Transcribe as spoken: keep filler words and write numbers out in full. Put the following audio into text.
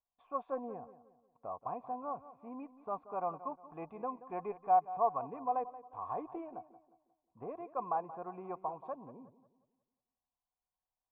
विश्वसनीय। तपाईसँग सीमित संस्करणको प्लेटिनम क्रेडिट कार्ड छ भन्ने मलाई थाहै थिएन। धेरै कम मानिसहरूले यो पाउँछन् नि।